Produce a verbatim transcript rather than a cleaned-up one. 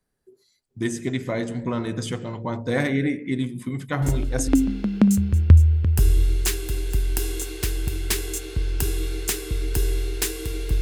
desse que ele faz de um planeta chocando com a Terra, e ele, ele, o filme fica ruim. Assim,